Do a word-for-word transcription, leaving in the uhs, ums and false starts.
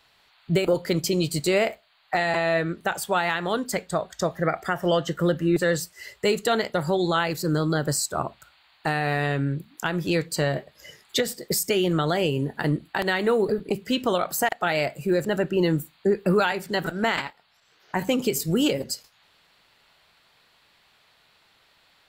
they will continue to do it. Um, that's why I'm on TikTok talking about pathological abusers. They've done it their whole lives and they'll never stop. Um, I'm here to just stay in my lane. And, and I know if people are upset by it who have never been in, who, who I've never met, I think it's weird.